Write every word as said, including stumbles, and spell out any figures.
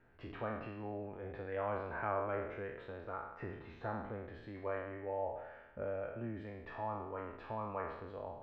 T twenty rule into the Eisenhower matrix. There's that activity sampling to see where you are uh, losing time or where your time wasters are.